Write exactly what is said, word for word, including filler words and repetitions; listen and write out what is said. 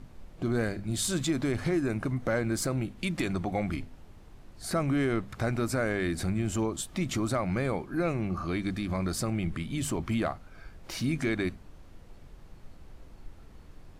对不对？你世界对黑人跟白人的生命一点都不公平。上个月谭德赛曾经说，地球上没有任何一个地方的生命比伊索比亚提给了